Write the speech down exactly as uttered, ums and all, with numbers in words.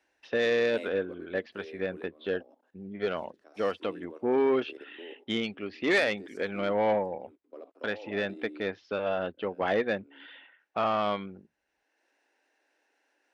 ser el expresidente Ger- you know, George W. Bush, e inclusive inclu- el nuevo presidente que es uh, Joe Biden. Um,